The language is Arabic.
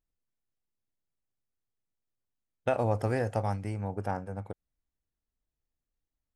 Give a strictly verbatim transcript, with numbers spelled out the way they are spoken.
لا هو طبيعي طبعا، دي موجودة عندنا